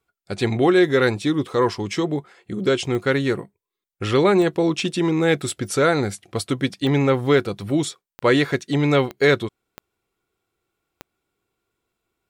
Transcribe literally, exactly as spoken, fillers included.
а тем более гарантирует хорошую учебу и удачную карьеру. Желание получить именно эту специальность, поступить именно в этот вуз, поехать именно в эту